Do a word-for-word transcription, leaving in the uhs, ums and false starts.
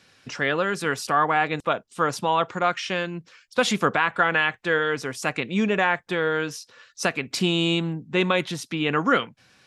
trailers or Star Wagons, but for a smaller production, especially for background actors or second unit actors, second team, they might just be in a room.